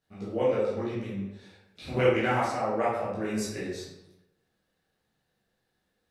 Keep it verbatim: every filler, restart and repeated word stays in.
The one that has really been, where we now have our rapper brain states.